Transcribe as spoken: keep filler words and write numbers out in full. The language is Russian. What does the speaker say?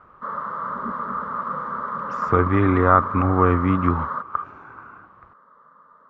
савелий ат новое видео.